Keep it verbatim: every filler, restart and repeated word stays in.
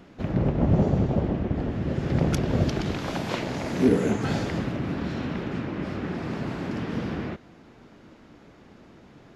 Here I am.